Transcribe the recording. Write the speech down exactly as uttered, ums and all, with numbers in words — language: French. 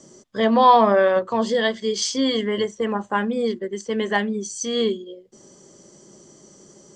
Vraiment, euh, quand j'y réfléchis, je vais laisser ma famille, je vais laisser mes amis ici.